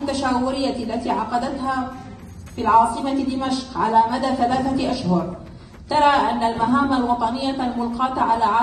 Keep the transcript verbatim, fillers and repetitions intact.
التشاورية التي عقدتها في العاصمة دمشق على مدى ثلاثة أشهر ترى أن المهام الوطنية الملقاة على